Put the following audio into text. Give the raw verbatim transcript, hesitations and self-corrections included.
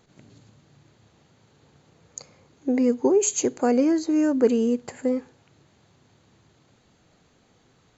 бегущий по лезвию бритвы